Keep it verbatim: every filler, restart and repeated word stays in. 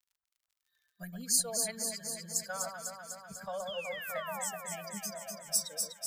When he saw incidents in the sky, he called over the fence and made himself understood.